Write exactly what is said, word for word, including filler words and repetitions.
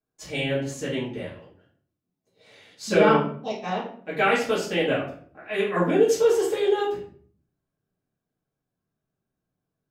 tanned sitting down. Yeah, So like that. a guy's supposed to stand up. I- Are women supposed to stand up?